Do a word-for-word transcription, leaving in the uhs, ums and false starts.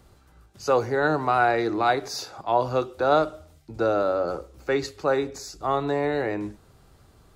So here are my lights all hooked up, the face plates on there, and